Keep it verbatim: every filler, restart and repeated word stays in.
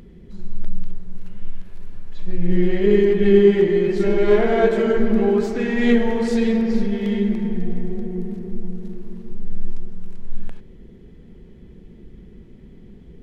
Deus in Signum.